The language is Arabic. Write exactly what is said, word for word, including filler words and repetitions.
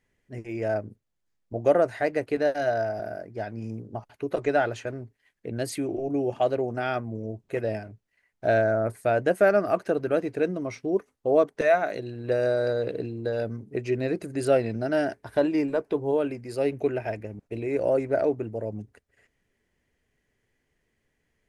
هي مجرد حاجة كده، يعني محطوطة كده علشان الناس يقولوا حاضر ونعم وكده يعني. آه فده فعلا اكتر دلوقتي ترند مشهور، هو بتاع الجينيريتيف ديزاين، ان انا اخلي اللابتوب هو اللي ديزاين كل حاجة بالاي اي بقى وبالبرامج.